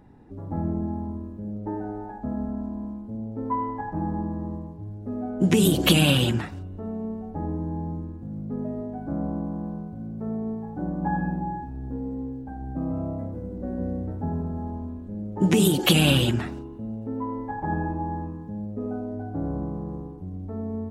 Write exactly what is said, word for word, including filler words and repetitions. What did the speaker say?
Be game. Be game.